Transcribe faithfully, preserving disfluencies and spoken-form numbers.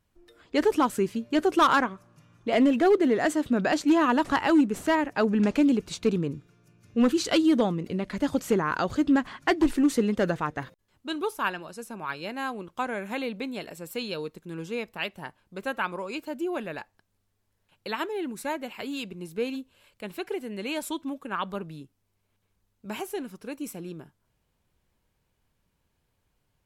يا تطلع صيفي يا تطلع قرعة، لأن الجودة للأسف ما بقاش ليها علاقة قوي بالسعر أو بالمكان اللي بتشتري منه، ومفيش أي ضامن إنك هتاخد سلعة أو خدمة قد الفلوس اللي انت دفعتها. بنبص على مؤسسة معينة ونقرر هل البنية الأساسية والتكنولوجية بتاعتها بتدعم رؤيتها دي ولا لأ. العامل المساعد الحقيقي بالنسبة لي كان فكرة إن ليا صوت ممكن أعبر بيه. بحس إن فطرتي سليمة،